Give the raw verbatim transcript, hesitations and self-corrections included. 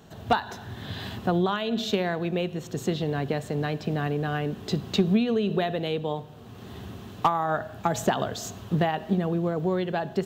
But the lion's share, we made this decision, I guess, in nineteen ninety-nine to, to really web enable our, our sellers. That, you know, we were worried about dis